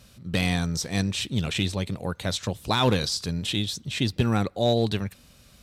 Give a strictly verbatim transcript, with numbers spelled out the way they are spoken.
bands, and she, you know, she's like an orchestral flautist, and she's she's been around all different